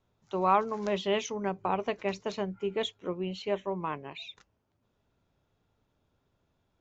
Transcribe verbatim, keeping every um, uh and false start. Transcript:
L'actual només és una part d'aquestes antigues províncies romanes.